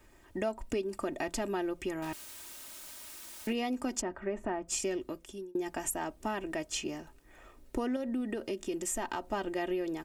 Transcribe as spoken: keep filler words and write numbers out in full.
dok piny kod atamalo piero ariyo. Rieny kochakre saa achiel okinyi nyaka saa apar gachiel. Polo dudo e kind saa apar gariyo nyaka